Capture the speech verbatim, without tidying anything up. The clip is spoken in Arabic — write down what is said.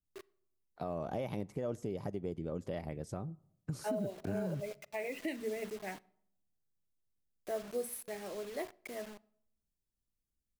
اه اي حاجه، انت كده قلت حد بادي بقى، قلت اي حاجه صح. اه اه، هي حاجة دلوقتي فعلا. طب بص هقول لك.